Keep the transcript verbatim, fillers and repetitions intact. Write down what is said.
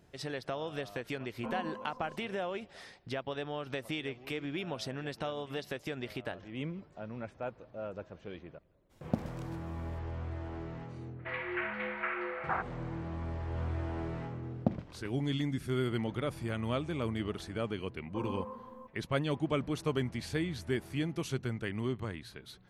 Es el estado de excepción digital. A partir de hoy ja podemos decir que vivimos en un estado de excepción digital. Vivim en un estat d'excepció digital. Según el índice de democracia anual de la Universidad de Gotemburgo, España ocupa el puesto veintiséis de ciento setenta y nueve países.